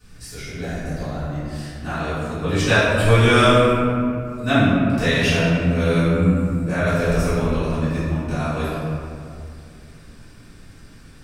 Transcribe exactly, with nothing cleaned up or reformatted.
biztos, hogy lehetne találni nála jobb futballistát, úgyhogy nem teljesen elvetett az a gondolat, amit itt mondtál, hogy